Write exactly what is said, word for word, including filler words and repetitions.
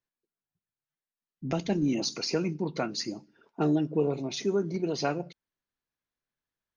Va tenir especial importància en l'enquadernació de llibres àrabs.